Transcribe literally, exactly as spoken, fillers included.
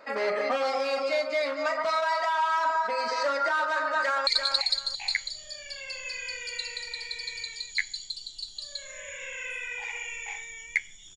হয়েছে যে মতওয়ালা বিশ্ব জাহান